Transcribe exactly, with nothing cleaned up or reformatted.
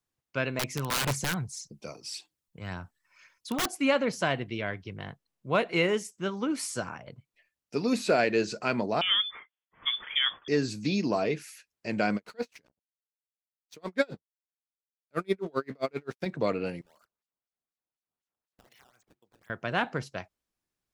but it makes a lot of sense. It does. Yeah. So what's the other side of the argument? What is the loose side? The loose side is I'm alive, is the life, and I'm a Christian. So I'm good. I don't need to worry about it or think about it anymore. Hurt by that perspective.